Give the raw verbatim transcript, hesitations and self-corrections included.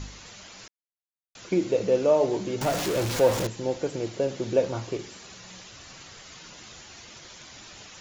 quipped that the law would be hard to enforce and smokers may turn to black markets.